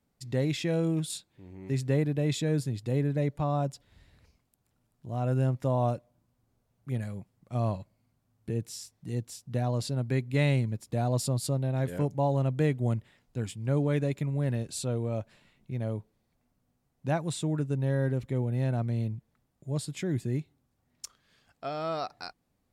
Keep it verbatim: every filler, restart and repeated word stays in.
day shows, mm-hmm. these day-to-day shows, these day-to-day pods, a lot of them thought, you know, oh, it's it's Dallas in a big game. It's Dallas on Sunday Night yeah. Football in a big one. There's no way they can win it. So, uh, you know, that was sort of the narrative going in. I mean, what's the truth, E? Uh,